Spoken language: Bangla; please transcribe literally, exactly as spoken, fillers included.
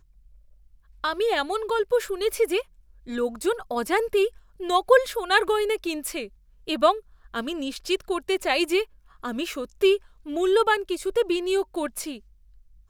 আমি এমন গল্প শুনেছি যে লোকজন অজান্তেই নকল সোনার গয়না কিনছে এবং আমি নিশ্চিত করতে চাই যে আমি সত্যিই মূল্যবান কিছুতে বিনিয়োগ করছি।